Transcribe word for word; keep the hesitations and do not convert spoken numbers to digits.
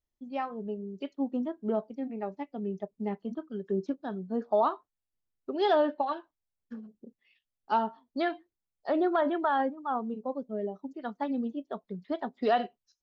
video thì mình tiếp thu kiến thức được, nhưng mình đọc sách là mình tập nạp kiến thức là từ trước là mình hơi khó, đúng nghĩa là hơi khó. À, nhưng nhưng mà nhưng mà nhưng mà mình có một thời là không thích đọc sách nhưng mình thích đọc tiểu thuyết, đọc truyện.